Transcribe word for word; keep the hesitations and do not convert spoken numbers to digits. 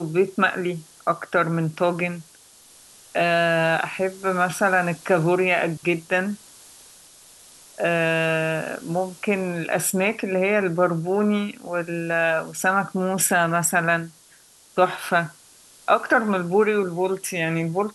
بيت مقلي اكتر من طاجن. آه، احب مثلا الكابوريا جدا. آه، ممكن الاسماك اللي هي البربوني وال- وسمك موسى مثلا، تحفة. اكتر من البوري والبولتي، يعني البولتي